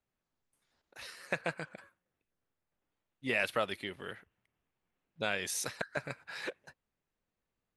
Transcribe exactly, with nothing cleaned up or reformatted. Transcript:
Yeah, it's Bradley Cooper. Nice.